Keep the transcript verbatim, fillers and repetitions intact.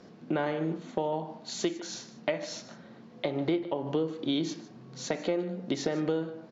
nine four six S and date of birth is second December